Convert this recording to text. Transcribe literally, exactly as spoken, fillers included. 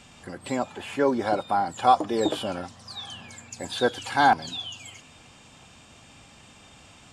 I can attempt to show you how to find top dead center and set the timing